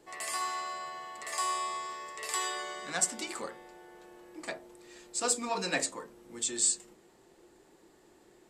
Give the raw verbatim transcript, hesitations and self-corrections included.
And that's the D chord. Okay, so let's move on to the next chord, which is